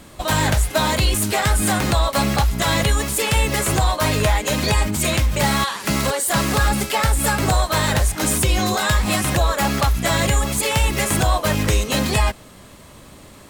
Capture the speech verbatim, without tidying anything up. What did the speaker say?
Растворись, Казанова, повторю тебе снова, я не для тебя. Твой соблазн, Казанова, раскусила я скоро, повторю тебе снова, ты не для